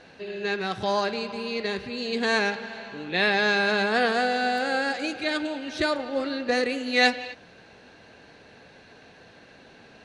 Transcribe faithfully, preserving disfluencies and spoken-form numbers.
إنما خالدين فيها أولئك هم شر البرية.